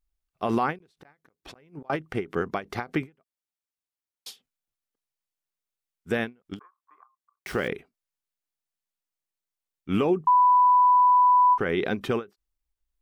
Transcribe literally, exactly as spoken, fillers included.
Align a stack of plain white paper by tapping it on. Then lift the tray. Load tray until it's